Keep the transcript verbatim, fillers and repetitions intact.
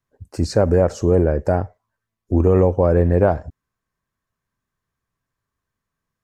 Txiza behar zuela eta, urologoarenera.